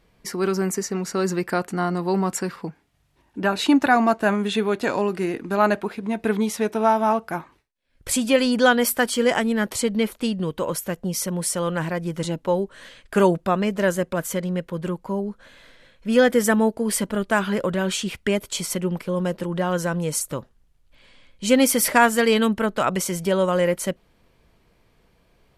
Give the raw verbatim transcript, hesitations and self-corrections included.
Sourozenci si museli zvykat na novou macechu. Dalším traumatem v životě Olgy byla nepochybně první světová válka. Příděly jídla nestačily ani na tři dny v týdnu, to ostatní se muselo nahradit řepou, kroupami draze placenými pod rukou. Výlety za moukou se protáhly o dalších pět či sedm kilometrů dál za město. Ženy se scházely jenom proto, aby si sdělovaly recept.